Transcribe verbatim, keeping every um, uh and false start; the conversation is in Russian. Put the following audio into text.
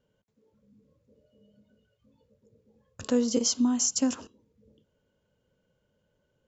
кто здесь мастер